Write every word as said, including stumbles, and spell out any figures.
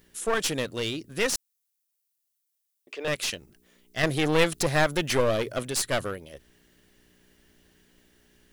Fortunately, this connection, and he lived to have the joy of discovering it.